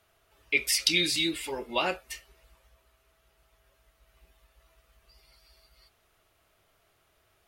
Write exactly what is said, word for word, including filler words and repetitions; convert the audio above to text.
Excuse you for what?